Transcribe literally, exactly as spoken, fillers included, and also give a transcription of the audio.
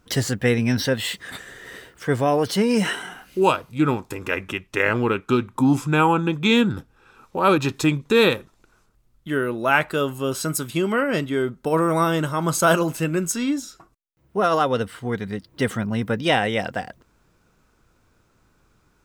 participating in such frivolity. What, you don't think I'd get down with a good goof now and again? Why would you think that? Your lack of a sense of humor and your borderline homicidal tendencies? Well, I would have worded it differently, but yeah, yeah, that.